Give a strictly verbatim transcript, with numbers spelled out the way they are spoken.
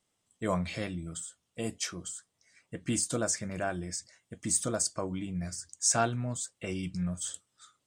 Evangelios, Hechos, Epístolas generales, Epístolas paulinas, Salmos e himnos.